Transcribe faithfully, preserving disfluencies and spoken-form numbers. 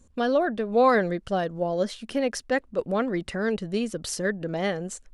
"My Lord de Warenne," replied Wallace, "you can expect but one return to these absurd demands.